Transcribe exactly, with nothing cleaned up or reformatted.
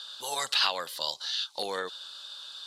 more powerful or